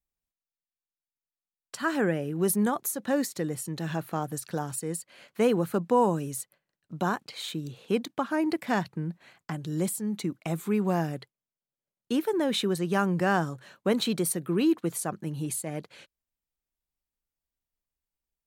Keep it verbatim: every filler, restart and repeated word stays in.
Tahirih was not supposed to listen to her father's classes. They were for boys. But she hid behind a curtain and listened to every word. Even though she was a young girl, when she disagreed with something he said,